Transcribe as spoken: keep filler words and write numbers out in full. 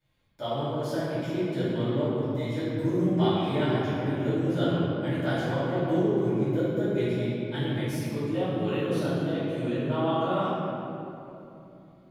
ताबकवर्साक इटलींत जल्मल्लो उद्देजक Bruno Paglia हाचेकडेन लग्न जालो आनी ताचे वांगडा दोन भुरगीं दत्तक घेतलीं आनी मेक्सिकोंतल्या मोरेलोसांतल्या क्युएर्नावाका